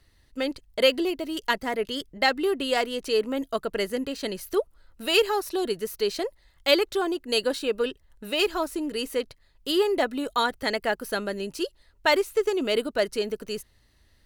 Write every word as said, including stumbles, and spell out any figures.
development regulatory authority డబ్ల్యూడీఆర్ఏ chairman ఒక presentation ఇస్తూ, wear house లో registration, electronic negotiable wear housing reset ఈఎన్డబ్ల్యూఆర్ తనఖాకు సంబంధించి పరిస్థితిని మెరుగు పరిచేందుకు తీసుకున్న